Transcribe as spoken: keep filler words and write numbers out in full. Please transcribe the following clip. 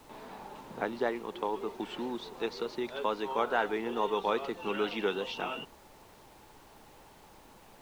ولی در این اتاق به خصوص احساس یک تازه‌کار در بین نابغه‌های تکنولوژی را داشتم.